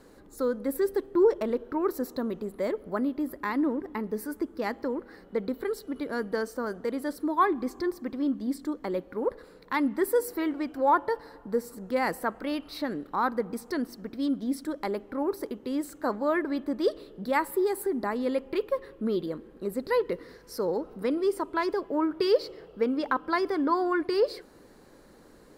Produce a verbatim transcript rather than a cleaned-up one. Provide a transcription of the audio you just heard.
So this is the two electrode system it is there. One it is anode and this is the cathode. The difference between uh, the so there is a small distance between these two electrode, and this is filled with what? This gas separation or the distance between these two electrodes, it is covered with the gaseous dielectric medium. Is it right? So when we supply the voltage, when we apply the low voltage,